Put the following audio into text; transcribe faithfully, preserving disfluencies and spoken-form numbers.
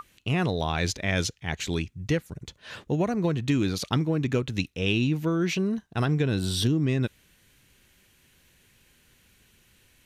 analyzed as actually different. Well, what I'm going to do is I'm going to go to the A version, and I'm going to zoom in